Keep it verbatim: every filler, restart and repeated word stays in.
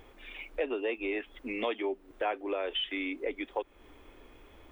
Ez az egész nagyobb drágulási együtthat